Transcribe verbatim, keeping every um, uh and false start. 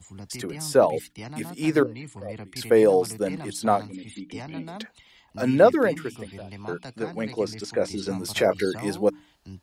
to itself. If either of these fails, then it's not going to be convened. Another interesting factor that Wencheslaus discusses in this chapter is what